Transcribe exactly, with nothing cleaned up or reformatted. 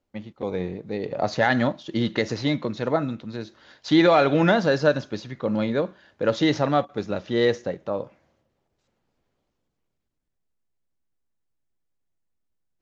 México de, de hace años y que se siguen conservando. Entonces, sí he ido a algunas, a esa en específico no he ido, pero sí se arma pues la fiesta y todo.